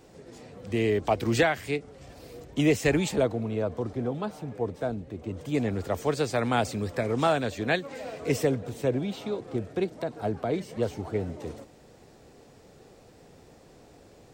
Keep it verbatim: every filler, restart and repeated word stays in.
de patrullaje y de servicio a la comunidad, porque lo más importante que tienen nuestras Fuerzas Armadas y nuestra Armada Nacional es el servicio que prestan al país y a su gente.